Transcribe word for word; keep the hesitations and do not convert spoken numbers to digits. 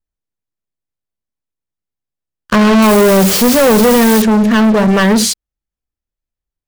啊，我其实我这边的中餐馆蛮